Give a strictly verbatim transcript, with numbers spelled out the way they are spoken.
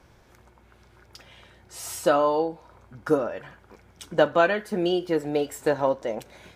So good. The butter to me just makes the whole thing.